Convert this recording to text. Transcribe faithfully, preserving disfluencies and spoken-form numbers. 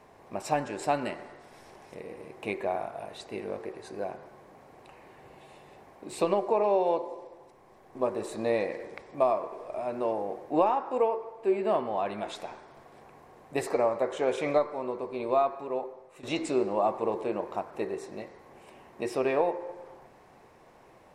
まあ、さんじゅうさんねん、えー、経過しているわけですが、その頃はですね、まあ、あのワープロというのはもうありました。ですから私は進学校の時にワープロ、富士通のワープロというのを買ってですね、でそれを